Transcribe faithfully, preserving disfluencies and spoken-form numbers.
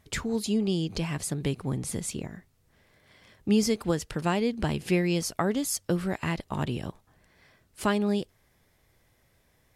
tools you need to have some big wins this year. Music was provided by various artists over at Audio. Finally,